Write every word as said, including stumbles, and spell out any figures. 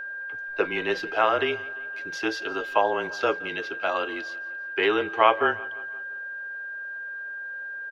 The municipality consists of the following sub-municipalities: Balen proper,